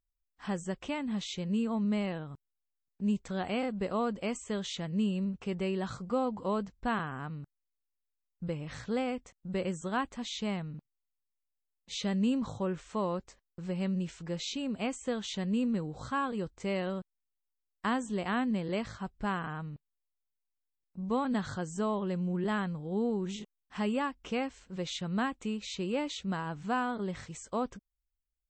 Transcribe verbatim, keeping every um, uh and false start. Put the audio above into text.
הזקן השני אומר, נתראה בעוד עשר שנים כדי לחגוג עוד פעם. בהחלט, בעזרת השם. שנים חולפות, והם נפגשים עשר שנים מאוחר יותר, אז לאן נלך הפעם? בוא נחזור למולן רוז', היה כיף ושמעתי שיש מעבר לכיסאות